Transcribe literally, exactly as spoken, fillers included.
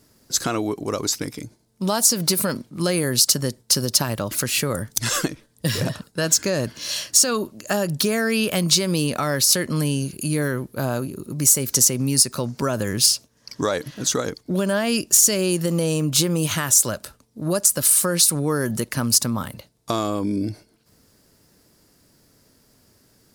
That's kind of what I was thinking. Lots of different layers to the to the title, for sure. Yeah. That's good. So uh, Gary and Jimmy are certainly your, uh, it would be safe to say, musical brothers. Right. That's right. When I say the name Jimmy Haslip, what's the first word that comes to mind? Um,